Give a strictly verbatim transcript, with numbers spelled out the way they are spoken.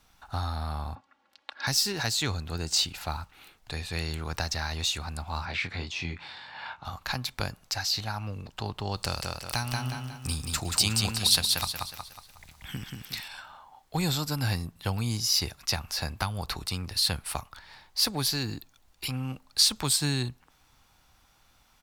呃，还是还是有很多的启发。对，所以如果大家有喜欢的话，还是可以去呃看这本扎西拉姆多多的《当你途经我的身旁》。我有时候真的很容易写讲成当我途经你的盛放，是不是因是不是